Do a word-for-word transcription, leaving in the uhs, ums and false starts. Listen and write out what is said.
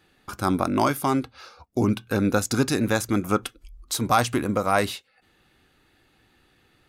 haben wir einen Neufund. Und ähm, das dritte Investment wird zum Beispiel im Bereich